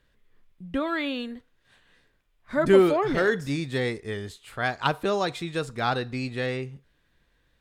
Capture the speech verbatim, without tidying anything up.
during her Dude, performance. Her D J is trash. I feel like she just got a D J